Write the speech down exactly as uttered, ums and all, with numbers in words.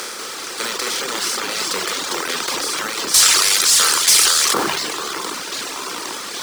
An additional semantic component constrains string search during